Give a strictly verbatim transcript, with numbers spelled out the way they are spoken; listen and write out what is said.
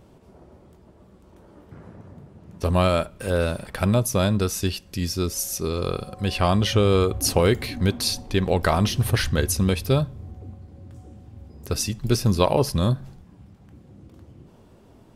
Sag mal, äh, kann das sein, dass sich dieses äh, mechanische Zeug mit dem Organischen verschmelzen möchte? Das sieht ein bisschen so aus, ne?